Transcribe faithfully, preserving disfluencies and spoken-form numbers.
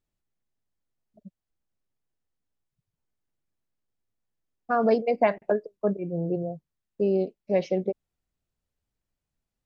हाँ वही मैं सैंपल तुमको दे दूंगी मैं कि फ्रेशर के।